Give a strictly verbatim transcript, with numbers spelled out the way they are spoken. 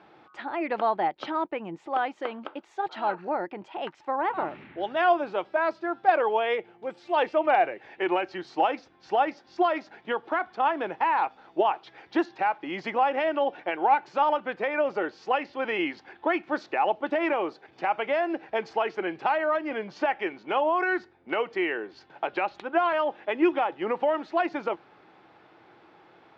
Tired of all that chopping and slicing? It's such hard work and takes forever. Well, now there's a faster, better way with Slice-O-Matic. It lets you slice, slice, slice your prep time in half. Watch. Just tap the Easy Glide handle and rock-solid potatoes are sliced with ease. Great for scalloped potatoes. Tap again and slice an entire onion in seconds. No odors, no tears. Adjust the dial and you've got uniform slices of